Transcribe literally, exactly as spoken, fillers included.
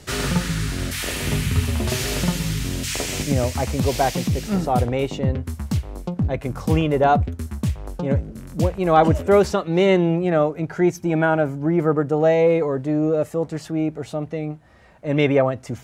You know, I can go back and fix this automation. I can clean it up. You know, what, you know, I would throw something in, you know, increase the amount of reverb or delay or do a filter sweep or something, and maybe I went too